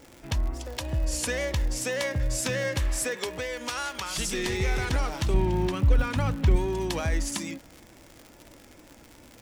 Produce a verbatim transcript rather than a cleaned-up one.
Say, say, say, say, go be mama. She give me a notto, and call a notto, I see.